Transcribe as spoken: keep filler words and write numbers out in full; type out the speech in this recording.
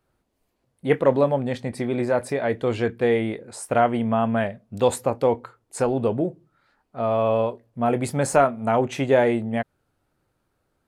Je problémom dnešnej civilizácie aj to, že tej stravy máme dostatok celú dobu? Uh, mali by sme sa naučiť aj nejak